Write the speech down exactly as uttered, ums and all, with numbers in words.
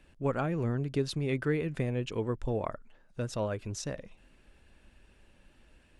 What I learned gives me a great advantage over PoleArt. That's all I can say.